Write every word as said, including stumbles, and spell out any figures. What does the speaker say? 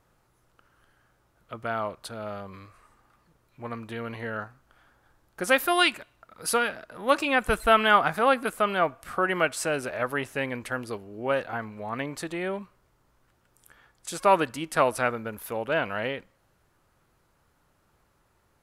about um, what I'm doing here. Because I feel like, so looking at the thumbnail, I feel like the thumbnail pretty much says everything in terms of what I'm wanting to do. It's just all the details haven't been filled in, right?